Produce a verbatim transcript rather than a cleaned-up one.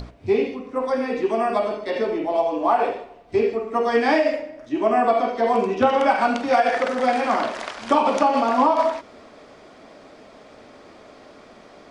সেই পুত্ৰ কন্যাই জীৱনৰ বাটত কেতিয়াও বিফল হ'ব নোৱাৰে। সেই পুত্ৰ কন্যাই জীৱনৰ বাটত কেৱল নিজৰ বাবে শান্তি আয়ত্ত কৰিব এনে নহয়, দহজন মানুহক